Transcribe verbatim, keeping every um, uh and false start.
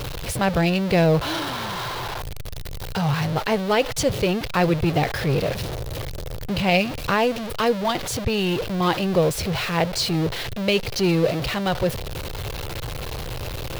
makes my brain go, oh, I, I like to think I would be that creative. Okay, I I want to be Ma Ingalls, who had to make do and come up with